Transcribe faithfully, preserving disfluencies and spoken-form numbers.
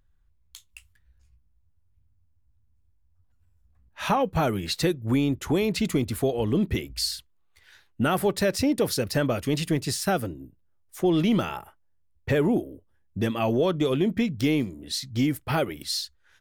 How Paris take win twenty twenty-four Olympics. Now for thirteenth of September twenty twenty-seven, for Lima, Peru, them award the Olympic Games give Paris.